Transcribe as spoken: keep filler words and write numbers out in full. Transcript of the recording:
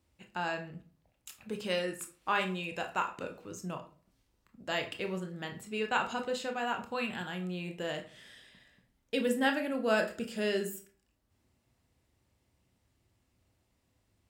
um, because I knew that that book was not, like, it wasn't meant to be with that publisher by that point, and I knew that it was never going to work because